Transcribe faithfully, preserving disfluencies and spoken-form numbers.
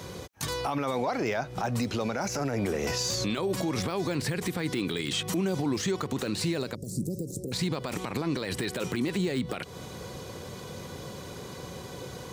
Amb l'avantguàrdia et diplomaràs en anglès. Nou curs Vaughan Certified English, una evolució que potencia la capacitat expressiva per parlar anglès des del primer dia i per...